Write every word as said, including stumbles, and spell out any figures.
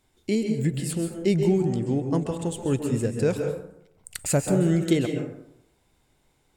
Et vu qu'ils sont égaux niveau importance pour l'utilisateur, ça tombe nickel.